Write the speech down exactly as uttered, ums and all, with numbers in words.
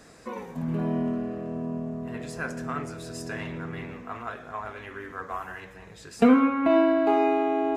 And it just has tons of sustain. I mean, I'm not, I don't have any reverb on or anything. It's just...